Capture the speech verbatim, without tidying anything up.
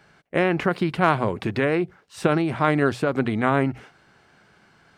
And Truckee, Tahoe, today, sunny, high near seventy-nine.